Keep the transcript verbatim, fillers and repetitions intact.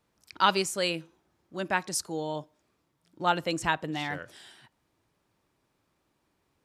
obviously went back to school. A lot of things happened there. Sure.